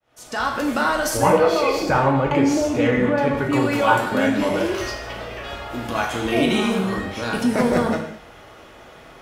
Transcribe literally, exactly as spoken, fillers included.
Stopping by to say Why does she sound like a stereotypical black grandmother? Black lady? Or black? If you hold on.